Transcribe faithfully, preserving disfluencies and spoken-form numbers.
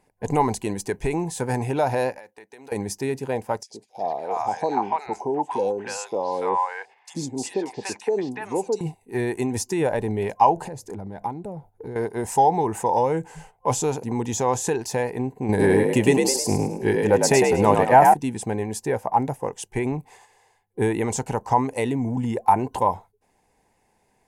at når man skal investere penge, så vil han hellere have, at dem, der investerer, de rent faktisk har, har hånden på kogepladen, så de selv kan bestemme, hvorfor de øh, investerer. Er det med afkast eller med andre øh, formål for øje? Og så de må de så også selv tage enten øh, gevinsten øh, eller tabet, når det er. Fordi hvis man investerer for andre folks penge, øh, jamen så kan der komme alle mulige andre